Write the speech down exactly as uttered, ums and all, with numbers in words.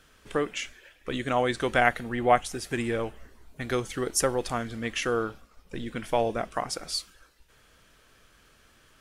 approach, but you can always go back and rewatch this video and go through it several times and make sure that you can follow that process.